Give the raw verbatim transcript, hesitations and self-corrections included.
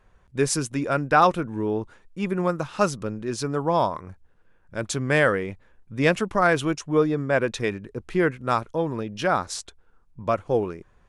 This is the undoubted rule even when the husband is in the wrong. And to Mary, the enterprise which William meditated appeared not only just, but holy.